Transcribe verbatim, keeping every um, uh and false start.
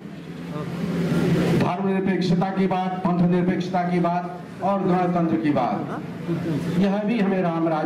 धर्मनिरपेक्षता की बात, पंथ निरपेक्षता की बात और गणतंत्र की बात, यह भी हमें राम राज्य